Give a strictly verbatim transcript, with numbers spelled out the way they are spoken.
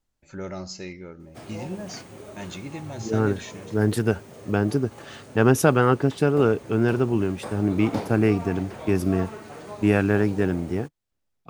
Floransa'yı görmeye. Gidilmez. Bence gidilmez. Sen yani, ne düşünüyorsun? Bence de. Bence de. Ya mesela ben arkadaşlara da öneride buluyorum işte hani bir İtalya'ya gidelim gezmeye. Bir yerlere gidelim diye.